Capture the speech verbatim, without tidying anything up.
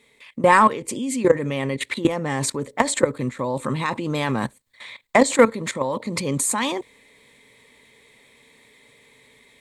Now it's easier to manage P M S with Estro Control from Happy Mammoth. Estro Control contains science